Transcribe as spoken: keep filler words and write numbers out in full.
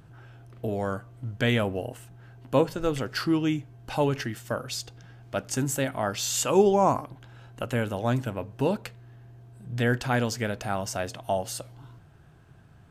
or Beowulf. Both of those are truly poetry first, but since they are so long that they're the length of a book, their titles get italicized also.